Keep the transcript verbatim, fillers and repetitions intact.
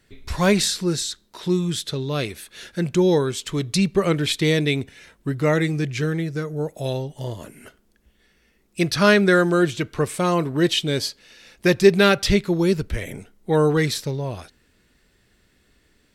priceless clues to life and doors to a deeper understanding regarding the journey that we're all on. In time, there emerged a profound richness that did not take away the pain or erase the loss.